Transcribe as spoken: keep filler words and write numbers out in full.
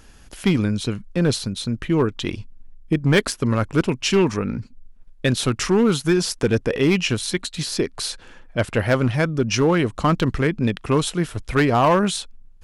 feelings of innocence and purity. It makes them like little children. And so true is this that at the age of sixty-six, after having had the joy of contemplating it closely for three hours,